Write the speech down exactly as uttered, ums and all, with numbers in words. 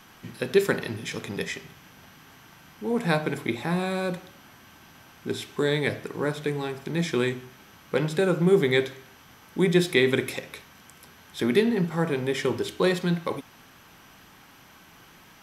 a different initial condition. What would happen if we had the spring at the resting length initially, but instead of moving it, we just gave it a kick? So we didn't impart an initial displacement, but we